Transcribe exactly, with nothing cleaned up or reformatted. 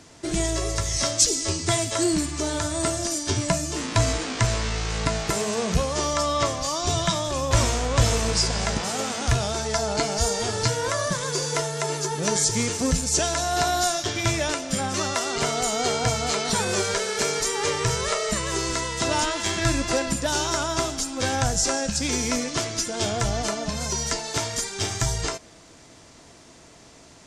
Meskipun sekian lama telah terpendam rasa cinta.